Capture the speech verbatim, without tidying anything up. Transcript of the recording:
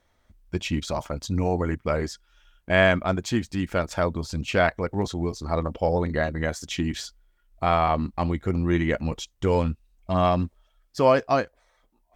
the Chiefs offense normally plays. Um, and the Chiefs defense held us in check. Like, Russell Wilson had an appalling game against the Chiefs, um, and we couldn't really get much done. Um, so I, I,